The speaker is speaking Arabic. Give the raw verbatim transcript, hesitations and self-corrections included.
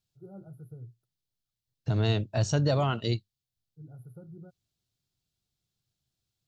دي الاساسات. تمام، اسد دي عباره عن ايه؟ الاساسات دي بقى